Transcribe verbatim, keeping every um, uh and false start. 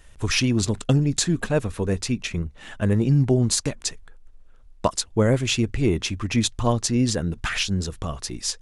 for she was not only too clever for their teaching and an inborn skeptic, but wherever she appeared she produced parties and the passions of parties.